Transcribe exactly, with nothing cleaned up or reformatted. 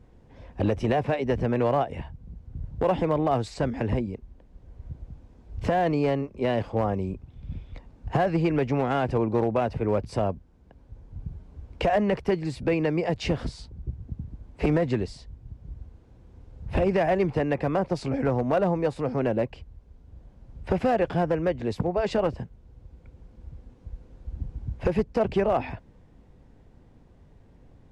التي لا فائدة من ورائها، ورحم الله السمح الهين. ثانيا يا إخواني، هذه المجموعات أو الجروبات في الواتساب كأنك تجلس بين مئة شخص في مجلس، فإذا علمت أنك ما تصلح لهم ولا هم يصلحون لك ففارق هذا المجلس مباشرة، ففي الترك راحة.